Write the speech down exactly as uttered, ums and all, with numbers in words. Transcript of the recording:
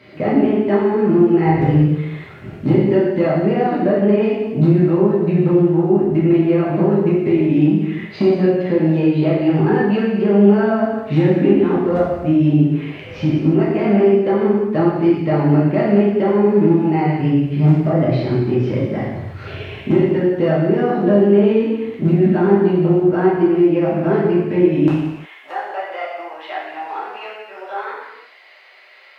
Camille dans mon mari. Les docteurs leur donnaient du veau, du bon veau, du meilleur veau du pays. Si notre famille j'avions un vieux vieux mort, je lui emportais. Si moi Camille dans, tant et tant, moi Camille dans mon mari. Je viens pas la chanter celle-là. Le docteur leur donnait du vin, du bon vin, du meilleur vin du pays.